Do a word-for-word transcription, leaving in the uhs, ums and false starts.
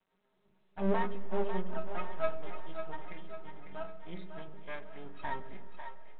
A large portion of Beltran is ecoregion in northeastern Fairfield County.